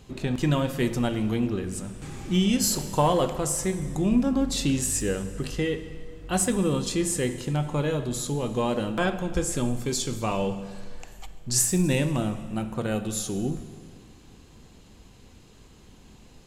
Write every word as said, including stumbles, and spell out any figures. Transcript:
que não é feito na língua inglesa. E isso cola com a segunda notícia, porque a segunda notícia é que na Coreia do Sul agora vai acontecer um festival de cinema na Coreia do Sul.